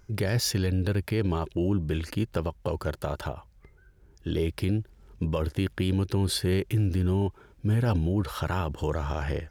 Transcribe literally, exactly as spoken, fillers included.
Gas cylinder کے معقول بل کی توقع کرتا تھا، لیکن بڑھتی قیمتوں سے ان دنوں میرا موڈ خراب ہو رہا ہے۔